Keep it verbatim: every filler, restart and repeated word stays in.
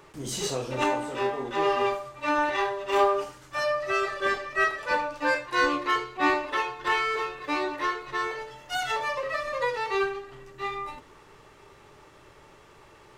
Ici, ça je ne pense pas au tout.